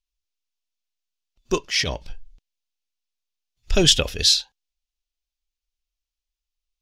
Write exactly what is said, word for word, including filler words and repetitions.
bookshop, post office,